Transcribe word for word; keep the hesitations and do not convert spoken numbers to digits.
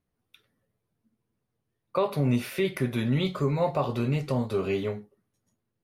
Quand on n'est fait que de nuit, comment pardonner tant de rayons?